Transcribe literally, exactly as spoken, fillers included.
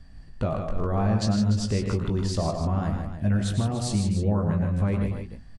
Her eyes unmistakably sought mine, and her smile seemed warm and inviting.